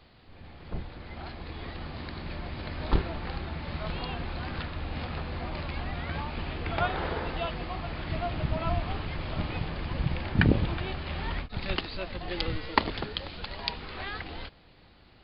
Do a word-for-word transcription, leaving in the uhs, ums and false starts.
Ça fait bien de